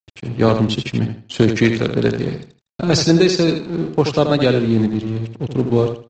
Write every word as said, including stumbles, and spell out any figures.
yardımcı kimi söyküyüblər, belə deyək. Əslində isə poçtlarına gəlir yeni bir yer, oturublar,